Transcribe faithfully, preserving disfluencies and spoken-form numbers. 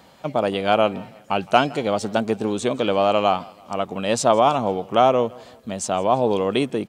para llegar al, al tanque, que va a ser el tanque de distribución que le va a dar a la, a la comunidad de Sabana, Jobo Claro, Mesa Abajo, Dolorita y